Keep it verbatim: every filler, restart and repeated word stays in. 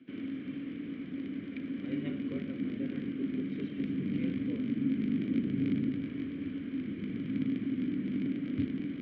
I have got a mother and two good sisters to care for.